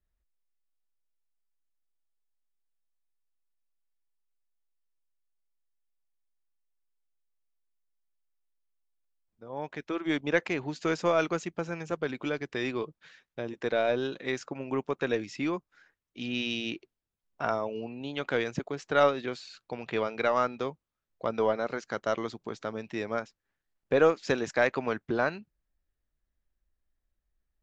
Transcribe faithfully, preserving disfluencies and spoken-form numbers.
No, qué turbio. Y mira que justo eso, algo así pasa en esa película que te digo. La literal es como un grupo televisivo y a un niño que habían secuestrado, ellos como que van grabando cuando van a rescatarlo supuestamente y demás. Pero se les cae como el plan